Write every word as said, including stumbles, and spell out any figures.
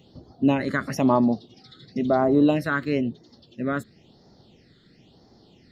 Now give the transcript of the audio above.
na ikakasama mo. Diba? Yun lang sa akin. Diba?